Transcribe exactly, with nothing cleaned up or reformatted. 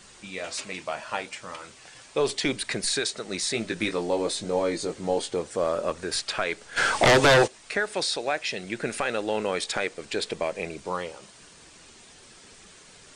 B S made by Hytron. Those tubes consistently seem to be the lowest noise of most of, uh, of this type. Although, careful selection, you can find a low noise type of just about any brand.